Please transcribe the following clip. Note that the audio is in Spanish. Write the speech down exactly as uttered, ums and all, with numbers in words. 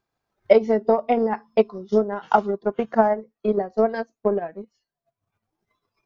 excepto en la ecozona afrotropical y las zonas polares.